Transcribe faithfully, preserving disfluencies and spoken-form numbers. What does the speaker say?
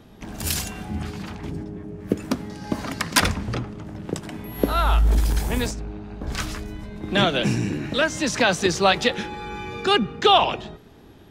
Ah, Minister. Now then, let's discuss this like... Good God!